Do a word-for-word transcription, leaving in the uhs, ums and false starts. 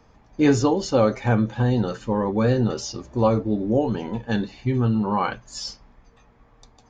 He is also a campaigner for awareness of global warming and human rights.